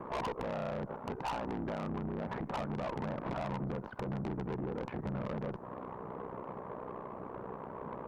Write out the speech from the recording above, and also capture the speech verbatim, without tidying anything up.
uh, the timing down when we actually talk about ramp problems. That's going to be the video that you're going to, or that